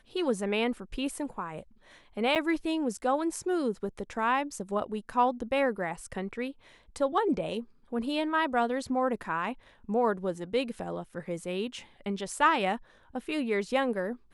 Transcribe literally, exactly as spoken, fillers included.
He was a man for peace and quiet, and everything was going smooth with the tribes of what we called the Beargrass country, till one day, when he and my brothers Mordecai, Mord was a big fella for his age, and Josiah, a few years younger,